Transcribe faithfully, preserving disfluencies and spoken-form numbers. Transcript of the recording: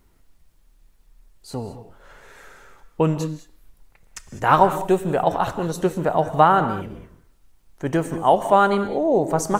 So. Und darauf dürfen wir auch achten und das dürfen wir auch wahrnehmen. Wir dürfen auch wahrnehmen, oh, was macht